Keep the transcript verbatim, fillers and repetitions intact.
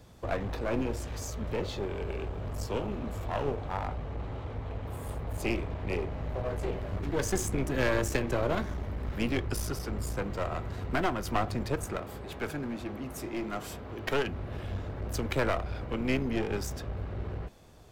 Ein kleines Special zum V A C, nee. V A C. Video Assistant äh, Center, oder? Video Assistant Center. Mein Name ist Martin Tetzlaff. Ich befinde mich im I C E nach Köln zum Keller und neben mir ist